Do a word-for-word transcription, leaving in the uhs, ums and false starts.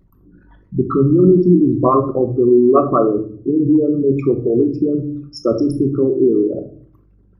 The community is part of the Lafayette, Indiana Metropolitan Statistical Area.